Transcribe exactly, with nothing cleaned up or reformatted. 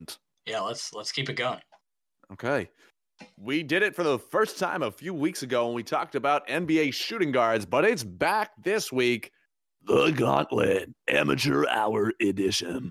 Yeah, let's let's keep it going. Okay. We did it for the first time a few weeks ago when we talked about N B A shooting guards, but it's back this week. The Gauntlet Amateur Hour Edition.